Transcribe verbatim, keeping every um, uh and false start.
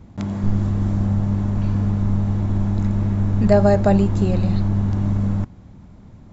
давай полетели